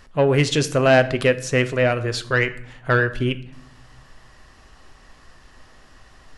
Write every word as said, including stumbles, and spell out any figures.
Oh, he's just the lad to get safely out of this scrape, I repeat.